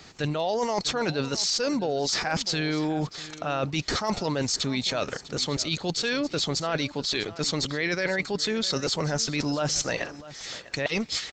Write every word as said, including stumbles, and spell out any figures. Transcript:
The null and alternative, the symbols have to uh, be complements to each other. This one's equal to, this one's not equal to. This one's greater than or equal to, so this one has to be less than. Okay?